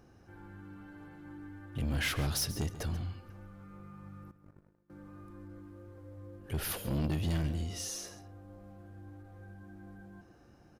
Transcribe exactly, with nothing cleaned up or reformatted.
Les mâchoires se détendent. Le front devient lisse.